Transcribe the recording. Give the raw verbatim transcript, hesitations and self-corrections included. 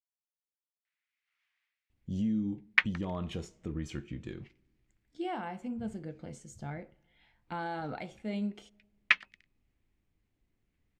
you beyond just the research you do? Yeah, I think that's a good place to start. Um, I think